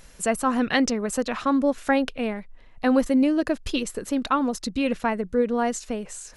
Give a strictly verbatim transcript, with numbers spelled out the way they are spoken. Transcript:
as I saw him enter with such a humble, frank air, and with a new look of peace that seemed almost to beautify the brutalized face.